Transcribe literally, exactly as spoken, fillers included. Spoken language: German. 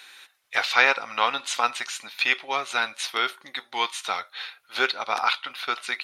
Er feiert am neunundzwanzigsten Februar seinen zwölften Geburtstag, wird aber achtundvierzig